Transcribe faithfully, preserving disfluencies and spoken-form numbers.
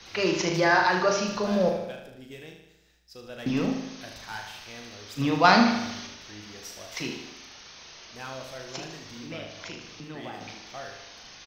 Ok, sería algo así como new, new one, sí, sí, new one.